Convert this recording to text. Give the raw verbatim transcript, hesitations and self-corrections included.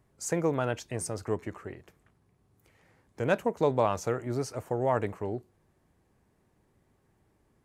single managed instance group you create. The network load balancer uses a forwarding rule